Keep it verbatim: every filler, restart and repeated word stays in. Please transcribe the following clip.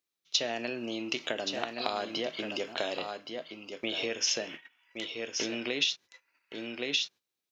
Channel നീന്തിക്കടന്ന ആദ്യ ഇന്ത്യക്കാരൻ Mihir Sen. Mihir English English